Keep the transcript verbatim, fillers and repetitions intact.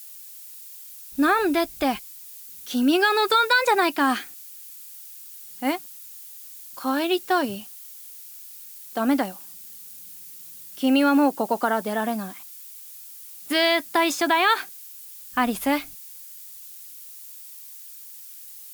なんでって、君が望んだんじゃないか。え？帰りたい？ダメだよ。君はもうここから出られない。ずーっと一緒だよ、アリス。